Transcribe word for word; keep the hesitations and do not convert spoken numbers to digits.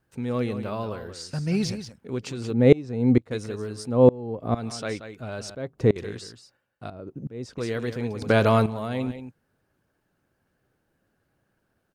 million dollars. Amazing. Which is amazing because there was no on-site uh, spectators. Uh, basically, everything was bet online.